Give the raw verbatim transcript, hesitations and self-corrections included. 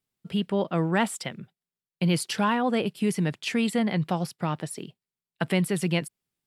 people arrest him. In his trial, they accuse him of treason and false prophecy, offenses against